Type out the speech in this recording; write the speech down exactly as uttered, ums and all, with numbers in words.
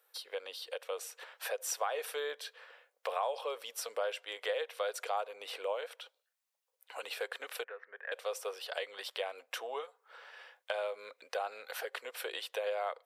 wenn ich etwas verzweifelt brauche, wie zum Beispiel Geld, weil es gerade nicht läuft, und ich verknüpfe das mit etwas, das ich eigentlich gerne tue, ähm, dann verknüpfe ich da ja